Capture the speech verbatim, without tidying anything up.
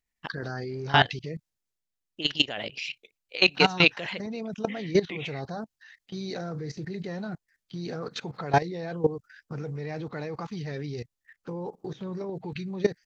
कढ़ाई, हाँ हाँ, ठीक है। एक ही कढ़ाई। एक गैस हाँ, पे एक कढ़ाई। नहीं नहीं, मतलब मैं ये ठीक सोच है। रहा था कि बेसिकली क्या है ना, कि अ, जो कढ़ाई है यार वो, मतलब मेरे यहाँ जो कढ़ाई है वो काफी हैवी है। तो उसमें मतलब वो कुकिंग मुझे